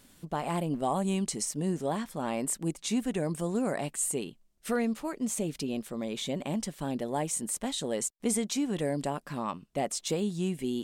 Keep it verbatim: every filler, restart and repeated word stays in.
by adding volume to smooth laugh lines with Juvederm Volure X C. For important safety information and to find a licensed specialist, visit Juvederm dot com. That's J U V